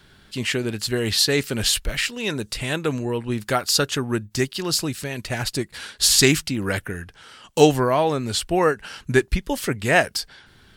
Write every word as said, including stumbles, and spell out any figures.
making sure that it's very safe, and especially in the tandem world, we've got such a ridiculously fantastic safety record overall in the sport that people forget.